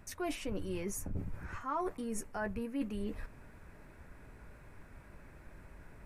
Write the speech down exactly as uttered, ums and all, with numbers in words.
Next question is, how is a D V D